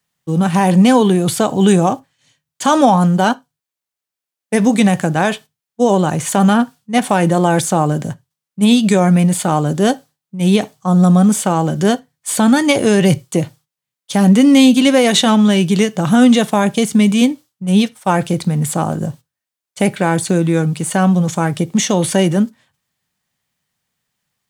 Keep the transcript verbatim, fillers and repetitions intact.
her ne oluyorsa oluyor. Tam o anda ve bugüne kadar bu olay sana ne faydalar sağladı? Neyi görmeni sağladı? Neyi anlamanı sağladı? Sana ne öğretti? Kendinle ilgili ve yaşamla ilgili daha önce fark etmediğin neyi fark etmeni sağladı? Tekrar söylüyorum ki sen bunu fark etmiş olsaydın